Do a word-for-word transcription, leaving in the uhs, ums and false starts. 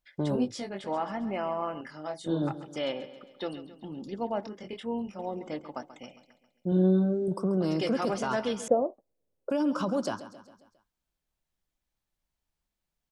음, 종이책을 좋아하면 가가지고 가- 음, 이제 좀 음, 읽어봐도 되게 좋은 경험이 될 것 같아. 음, 그러네. 어떻게 가볼 생각이 그렇겠다. 있어? 그래, 한번 가보자.